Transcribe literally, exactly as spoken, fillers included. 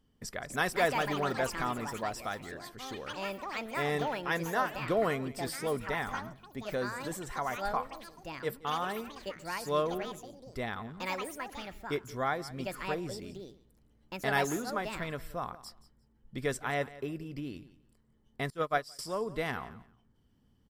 Nice Guys. Nice Guys might be one of the best comedies of the last five years, for sure. And I'm not and going, I'm to, not slow going to slow down because this is how I talk. Down, if I slow down, and I lose my train of thought, it drives me crazy. And, so and I, I lose my down, train of thought because I have A D D. And so if I slow down,